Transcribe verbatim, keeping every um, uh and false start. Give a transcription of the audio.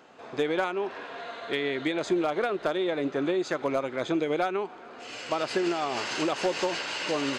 de verano. Eh, viene haciendo una gran tarea la Intendencia con la recreación de verano. Van a hacer una, una foto con